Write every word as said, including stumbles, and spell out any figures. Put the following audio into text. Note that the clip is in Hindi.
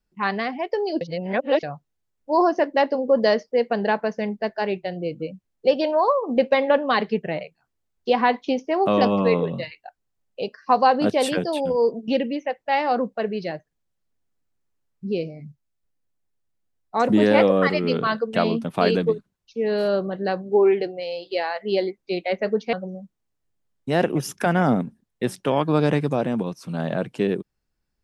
उठाना है तो म्यूचुअल, वो हो सकता है तुमको दस से पंद्रह परसेंट तक का रिटर्न दे दे, लेकिन वो डिपेंड ऑन मार्केट रहेगा कि हर चीज से वो फ्लक्चुएट हो ओ, जाएगा। एक हवा भी चली अच्छा तो अच्छा। वो गिर भी सकता है और ऊपर भी जा सकता है, ये है। और भी कुछ है है और तुम्हारे दिमाग क्या में बोलते हैं, कि फायदे भी। कुछ अ, मतलब गोल्ड में या रियल एस्टेट ऐसा कुछ है दिमाग में? यार उसका ना, स्टॉक वगैरह के बारे में बहुत सुना है यार कि